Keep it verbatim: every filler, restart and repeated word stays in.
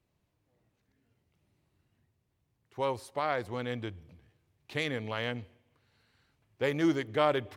Twelve spies went into Canaan land. They knew that God had